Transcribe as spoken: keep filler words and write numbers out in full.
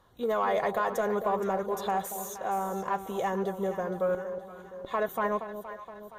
You know, I, I got done with all the medical tests um, at the end of November, had a final